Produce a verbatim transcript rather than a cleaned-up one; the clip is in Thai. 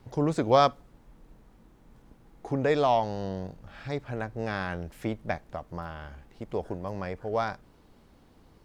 คุณรู้สึกว่าคุณได้ลองให้พนักงานฟีดแบ็กกลับมาที่ตัวคุณบ้างไหมเพราะว่า